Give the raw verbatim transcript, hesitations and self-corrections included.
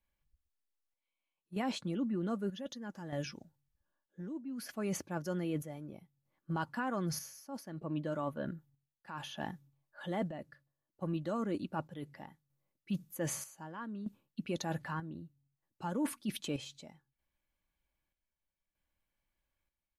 Jaś nie lubił nowych rzeczy na talerzu. Lubił swoje sprawdzone jedzenie. Makaron z sosem pomidorowym, kaszę, chlebek, pomidory i paprykę, pizzę z salami i pieczarkami, parówki w cieście.